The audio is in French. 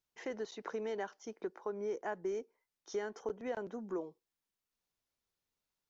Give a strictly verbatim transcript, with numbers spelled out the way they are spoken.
fait de supprimer l'article premier A B qui introduit un doublon.